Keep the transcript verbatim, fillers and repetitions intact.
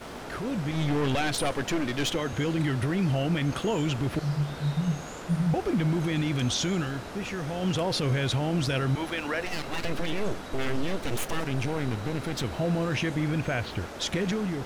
Could be your last opportunity to start building your dream home and close before. Hoping to move in even sooner, Fisher Homes also has homes that are move-in ready and waiting for you, where you can start enjoying the benefits of homeownership even faster. Schedule your